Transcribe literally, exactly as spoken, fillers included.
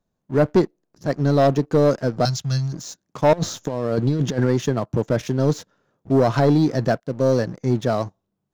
Rapid technological advancements calls for a new generation of professionals who are highly adaptable and agile.